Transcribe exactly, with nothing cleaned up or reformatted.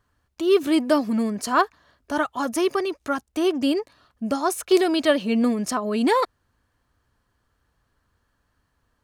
कति वृद्ध हुनुहुन्छ तर अझै पनि प्रत्येक दिन दस किलोमिटर हिँड्नुहुन्छ होइन?